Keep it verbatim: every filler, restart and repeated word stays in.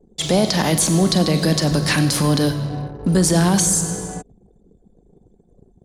später als Mutter der Götter bekannt wurde, besaß